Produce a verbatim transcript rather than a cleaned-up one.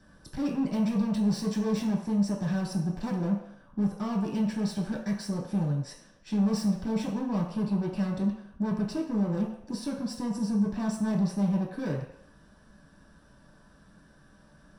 Peyton entered into the situation of things at the house of the peddler with all the interest of her excellent feelings. She listened patiently while Katie recounted, more particularly, the circumstances of the past night as they had occurred.